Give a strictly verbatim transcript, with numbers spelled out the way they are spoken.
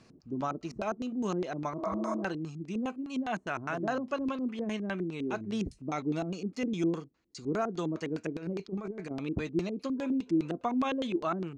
Dumarating sa ating buhay ang mga pangyayaring hindi natin inaasahan. Lalo pa naman ang biyahe namin ngayon. At least, bago na ang interior, sigurado matagal-tagal na itong magagamit. Pwede na itong gamitin na pangmalayuan.